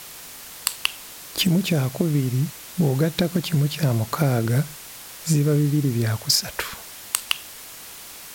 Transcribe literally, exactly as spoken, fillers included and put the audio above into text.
Kimu kyakubiri bw'ogattako kimu kya mukaaga ziba bibiri bya kusatu.